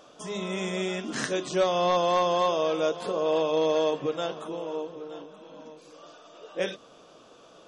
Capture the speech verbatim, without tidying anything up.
این خجالت آب نکن.